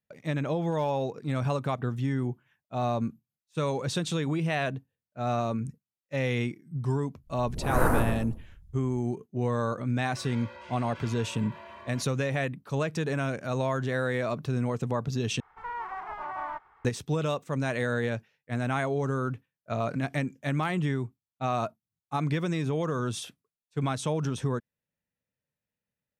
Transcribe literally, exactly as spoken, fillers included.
in an overall, you know, helicopter view, um, so essentially we had um, a group of Taliban who were amassing on our position. And so they had collected in a, a large area up to the north of our position. They split up from that area, and then I ordered, uh, and, and, and mind you, uh, I'm giving these orders to my soldiers who are